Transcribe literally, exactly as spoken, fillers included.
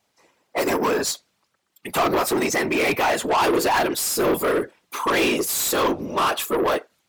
And it was, you talk about some of these N B A guys, why was Adam Silver praised so much for what